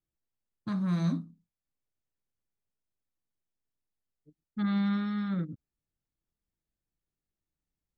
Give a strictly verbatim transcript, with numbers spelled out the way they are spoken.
Uhum. Hum.